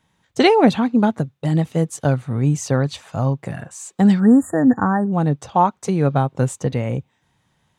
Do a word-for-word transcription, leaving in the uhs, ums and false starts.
Today, we're talking about the benefits of research focus. And the reason I want to talk to you about this today